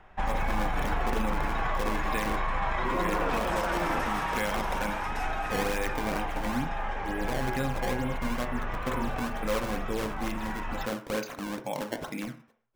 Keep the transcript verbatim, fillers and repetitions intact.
وبعد كده إن شاء الله مثلا بعد ما تستقر مثلا في دوري من الدول دي لمدة مثلا كويس خمسة أو أربع سنين